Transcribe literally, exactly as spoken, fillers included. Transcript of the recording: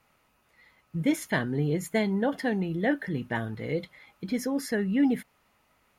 This family is then not only locally bounded, it is also uniformly